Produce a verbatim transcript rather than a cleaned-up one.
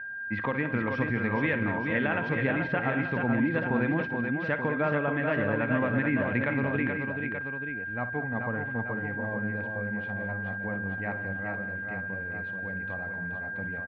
Discordia entre los socios de gobierno. El ala socialista ha visto como Unidas Podemos se ha colgado la medalla de las nuevas medidas. Ricardo Rodríguez. La pugna por el fuego llevó a Unidas Podemos a negar un acuerdo ya cerrado en el tiempo de descuento a la convocatoria